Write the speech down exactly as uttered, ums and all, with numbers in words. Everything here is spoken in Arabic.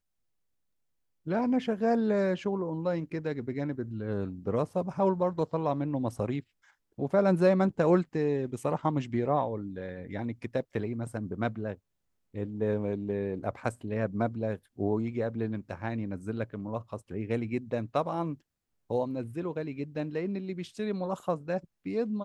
لا انا شغال شغل اونلاين كده بجانب ال- الدراسة، بحاول برضه اطلع منه مصاريف. وفعلا زي ما انت قلت، بصراحة مش بيراعوا ال- يعني الكتاب تلاقيه مثلا بمبلغ، ال- ال- الابحاث اللي هي بمبلغ، ويجي قبل الامتحان ينزل لك الملخص تلاقيه غالي جدا طبعا. هو منزله غالي جدا لان اللي بيشتري الملخص ده بيضمن